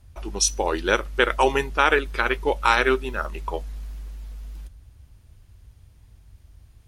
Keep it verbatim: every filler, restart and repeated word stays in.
uno spoiler per aumentare il carico aerodinamico.